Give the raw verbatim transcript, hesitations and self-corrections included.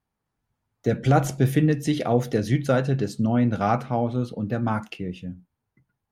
Der Platz befindet sich auf der Südseite des Neuen Rathauses und der Marktkirche.